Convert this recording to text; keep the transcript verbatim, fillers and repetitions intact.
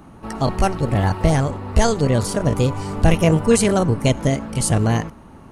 El port donarà pèl, pèl duré el sabater perquè em cusi la boqueta que se m'ha